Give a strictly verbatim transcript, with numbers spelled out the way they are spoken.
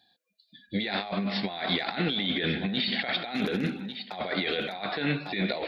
Wir haben zwar Ihr Anliegen nicht verstanden, aber Ihre Daten sind auf